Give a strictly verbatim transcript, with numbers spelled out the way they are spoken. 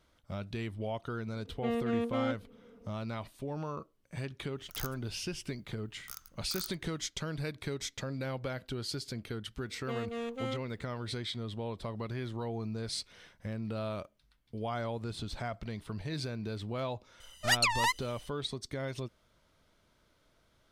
uh, Dave Walker. And then at twelve thirty-five, uh, now former head coach turned assistant coach, assistant coach turned head coach, turned now back to assistant coach, Britt Sherman will join the conversation as well to talk about his role in this and uh, why all this is happening from his end as well. Uh, but uh, first, let's guys, let's